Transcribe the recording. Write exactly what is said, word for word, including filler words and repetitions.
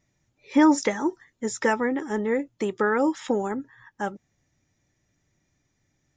Hillsdale is governed under the Borough form of